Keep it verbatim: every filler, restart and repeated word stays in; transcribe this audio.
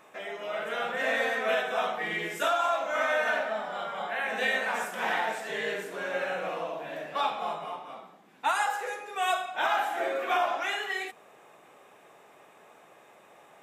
They were the man with a piece of bread, and then I smashed his little head. I scooped him up, I scooped him up with